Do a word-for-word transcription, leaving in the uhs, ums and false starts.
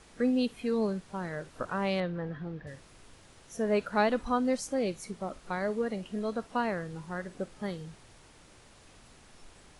Bring me fuel and fire, for I am an hunger." So they cried upon their slaves, who brought firewood and kindled a fire in the heart of the plain.